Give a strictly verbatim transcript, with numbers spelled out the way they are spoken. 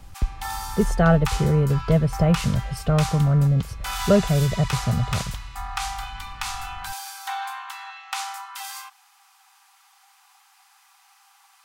This started a period of devastation of historical monuments located at the cemetery.